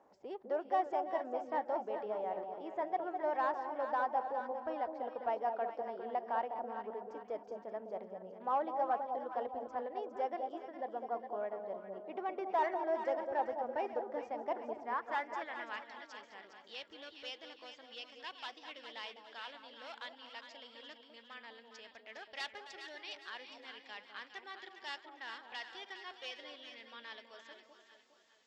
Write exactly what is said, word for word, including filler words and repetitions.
దుర్గా శంకర్ మిశ్రాతో భేటీ అయ్యారు. ఈ సందర్భంలో రాష్ట్రంలో దాదాపు ముప్పై లక్షలకు పైగా కడుతున్న ఇళ్ల కార్యక్రమం గురించి చర్చించడం జరిగింది. మౌలిక వసతులు కల్పించాలని జగన్ ఈ సందర్భంగా కోరడం జరిగింది. ఇటువంటి తరుణంలో జగన్ ప్రభుత్వంపై దుర్గా శంకర్ మిశ్రా సంచలన వ్యాఖ్యలు చేశారు. ఏపీలో పేదల కోసం ఏకంగా పదిహేడు వేల ఐదు కాలనీల్లో అన్ని లక్షల ఇళ్ల నిర్మాణాలను చేపట్టడం ప్రపంచంలోనే అరుదైన రికార్డు. అంత మాత్రం కాకుండా ప్రత్యేకంగా పేదల ఇళ్ల నిర్మాణాల కోసం